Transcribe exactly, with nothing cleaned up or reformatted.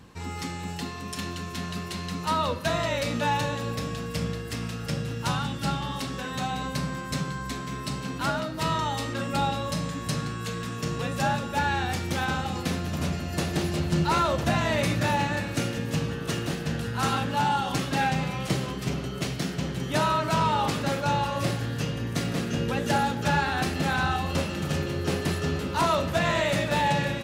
Oh baby, I'm on the road, I'm on the road with a bad crowd. Oh baby, I'm lonely, you're on the road with a bad crowd. Oh baby.